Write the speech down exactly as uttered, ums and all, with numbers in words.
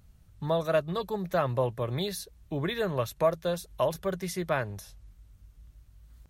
Malgrat no comptar amb el permís, obriren les portes als participants.